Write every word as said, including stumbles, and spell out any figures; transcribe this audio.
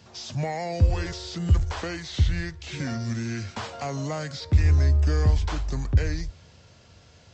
Small waist in the face, she a cutie. I like skinny girls with them A